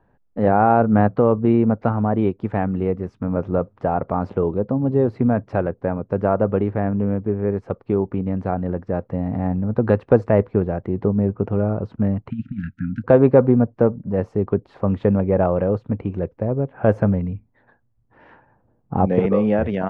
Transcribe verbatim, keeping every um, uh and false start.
यार मैं तो अभी मतलब हमारी एक ही फैमिली है जिसमें मतलब चार पांच लोग हैं, तो मुझे उसी में अच्छा लगता है। मतलब ज़्यादा बड़ी फैमिली में भी फिर सबके ओपिनियंस आने लग जाते हैं एंड मतलब गचपच टाइप की हो जाती है, तो मेरे को थोड़ा उसमें ठीक नहीं लगता। मतलब कभी कभी मतलब जैसे कुछ फंक्शन वगैरह हो रहा है उसमें ठीक लगता है, पर हर समय नहीं। आपके नहीं तो नहीं यार, यहाँ